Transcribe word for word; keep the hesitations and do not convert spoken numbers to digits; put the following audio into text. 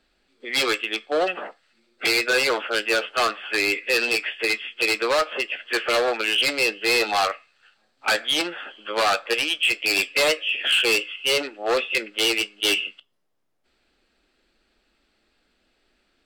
Вилла Телеком. Передаем с радиостанции эн икс тридцать четыре двадцать в цифровом режиме ди эм ар. один, два, три, четыре, пять, шесть, семь, восемь, девять, десять.